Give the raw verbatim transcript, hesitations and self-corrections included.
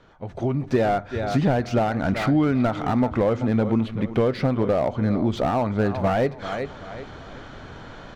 Aufgrund der Sicherheitslagen an Schulen nach Amokläufen in der Bundesrepublik Deutschland oder auch in den U S A und weltweit